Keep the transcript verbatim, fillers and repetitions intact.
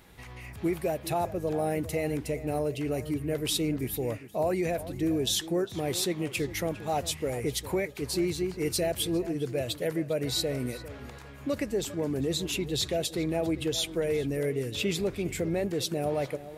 We've got top-of-the-line tanning technology like you've never seen before. All you have to do is squirt my signature Trump hot spray. It's quick, it's easy, it's absolutely the best. Everybody's saying it. Look at this woman. Isn't she disgusting? Now we just spray and there it is. She's looking tremendous now, like a